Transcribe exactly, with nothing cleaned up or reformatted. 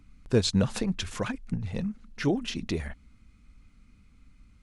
There's nothing to frighten him, Georgie dear."